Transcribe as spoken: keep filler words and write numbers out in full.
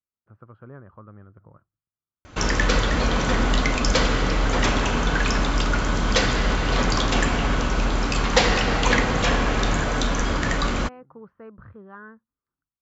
את הספר שלי, אני יכול לדמיין את זה קורה. קורסי בחירה